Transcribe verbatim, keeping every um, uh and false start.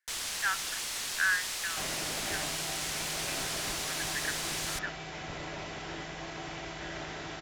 stuck and um, you know,